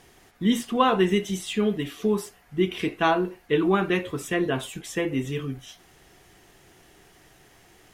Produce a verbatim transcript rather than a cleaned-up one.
L'histoire des éditions des Fausses Décrétales est loin d'être celle d'un succès des érudits.